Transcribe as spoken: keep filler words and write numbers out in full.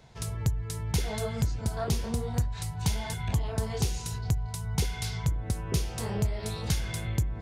Paris, London, to Paris, and